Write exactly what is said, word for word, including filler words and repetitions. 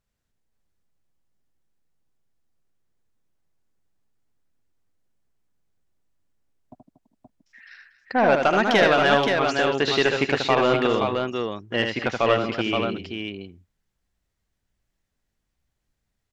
Cara, Cara, tá tá naquela, naquela, né? O naquela, né? Marcelo O Teixeira Marcelo fica Teixeira fica falando, falando, é, é, fica fica falando falando, fica falando que que